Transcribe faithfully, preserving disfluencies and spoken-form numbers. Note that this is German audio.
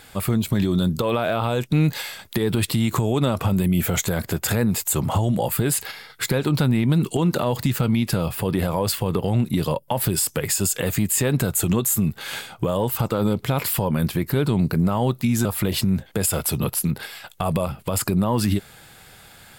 fünf Millionen Dollar erhalten. Der durch die Corona-Pandemie verstärkte Trend zum Homeoffice stellt Unternehmen und auch die Vermieter vor die Herausforderung, ihre Office-Spaces effizienter zu nutzen. Valve hat eine Plattform entwickelt, um genau diese Flächen besser zu nutzen. Aber was genau sie hier